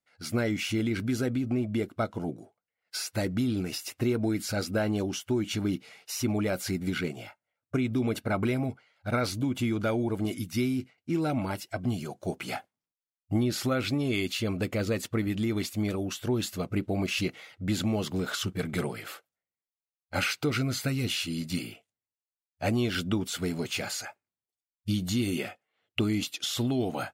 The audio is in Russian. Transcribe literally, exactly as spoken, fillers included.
знающая лишь безобидный бег по кругу. Стабильность требует создания устойчивой симуляции движения. Придумать проблему, раздуть ее до уровня идеи и ломать об нее копья. Не сложнее, чем доказать справедливость мироустройства при помощи безмозглых супергероев. А что же настоящие идеи? Они ждут своего часа. Идея, то есть слово,